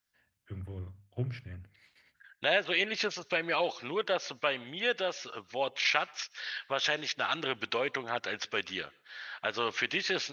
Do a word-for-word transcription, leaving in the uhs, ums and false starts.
irgendwo rumstehen. Naja, so ähnlich ist es bei mir auch. Nur, dass bei mir das Wort Schatz wahrscheinlich eine andere Bedeutung hat als bei dir. Also für dich ist